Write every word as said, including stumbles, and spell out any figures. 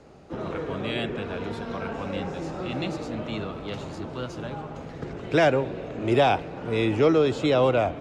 correspondientes, las luces correspondientes. En ese sentido, ¿y allí se puede hacer algo? Claro, mirá, eh, yo lo decía ahora